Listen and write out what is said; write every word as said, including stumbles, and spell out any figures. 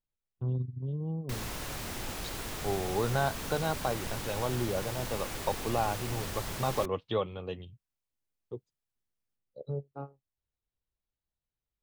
อืมโอ้น่าก็น่าไปอยู่นะแสดงว่าเรือก็น่าจะแบบป๊อปปูล่าที่นู่นปะมากกว่ารถยนต์อะไรอย่างงี้เออ